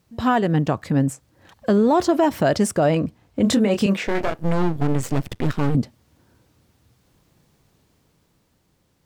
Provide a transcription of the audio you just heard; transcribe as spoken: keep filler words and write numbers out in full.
Parliament documents. A lot of effort is going into making sure that no one is left behind.